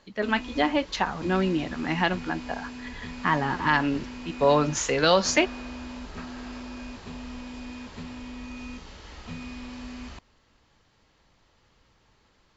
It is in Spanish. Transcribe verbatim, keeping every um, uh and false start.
Quité el maquillaje, chao, no vinieron, me dejaron plantada. A la a, tipo once, doce.